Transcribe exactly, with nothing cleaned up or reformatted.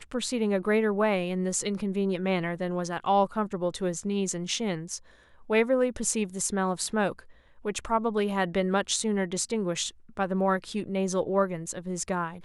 proceeding a greater way in this inconvenient manner than was at all comfortable to his knees and shins, Waverley perceived the smell of smoke, which probably had been much sooner distinguished by the more acute nasal organs of his guide.